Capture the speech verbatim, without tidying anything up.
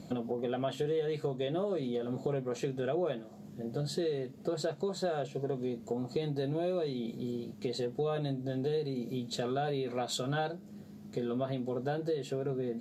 Bueno, porque la mayoría dijo que no y a lo mejor el proyecto era bueno. Entonces, todas esas cosas yo creo que con gente nueva y, y que se puedan entender y, y charlar y razonar, que es lo más importante, yo creo que